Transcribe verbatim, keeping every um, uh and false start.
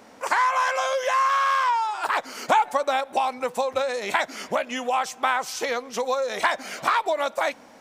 For that wonderful day when you wash my sins away. I want to thank